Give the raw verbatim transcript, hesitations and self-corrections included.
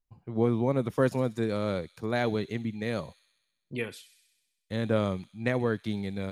was one of the first ones to uh, collab with N B Nail. Yes. And um, networking and uh,